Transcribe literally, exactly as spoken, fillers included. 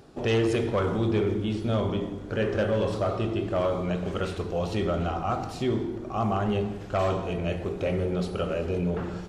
Teze koje budem izneo bi pre trebalo shvatiti kao neku vrstu poziva na akciju, a manje kao neku temeljno sprovedenu